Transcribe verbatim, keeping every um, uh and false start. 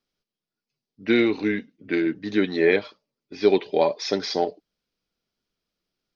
deux rue de Billonnière, zéro trois, cinq cents